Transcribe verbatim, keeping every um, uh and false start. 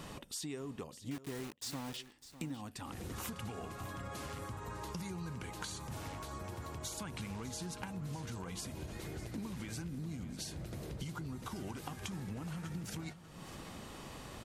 co.uk slash in our time. Football, the Olympics, cycling races and motor racing, movies and news. You can record up to one hundred three